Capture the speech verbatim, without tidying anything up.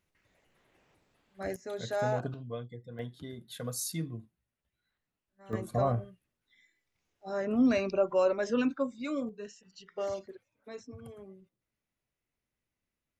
Mas eu Aqui tem uma já. outra do bunker também que, que chama Silo. Já Ah, ouviu falar? então. Ai, não lembro agora, mas eu lembro que eu vi um desses de bunker, mas não.